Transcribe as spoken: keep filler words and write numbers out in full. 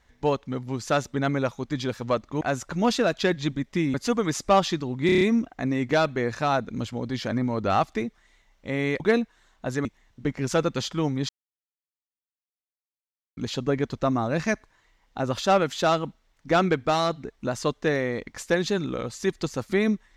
בוט מבוסס בינה מלאכותית של חברת גוגל. אז כמו של ה-צ'אט ג'י פי טי, מצאו במספר שדרוגים, אני אגע באחד משמעותי שאני מאוד אהבתי. גוגל, אז בגרסת התשלום יש לשדרג את אותה מערכת. אז עכשיו אפשר גם בברד לעשות extension, להוסיף תוספים,